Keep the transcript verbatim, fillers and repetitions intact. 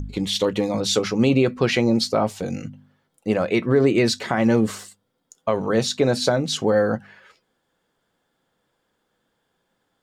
You can start doing all the social media pushing and stuff. And, you know, it really is kind of a risk in a sense where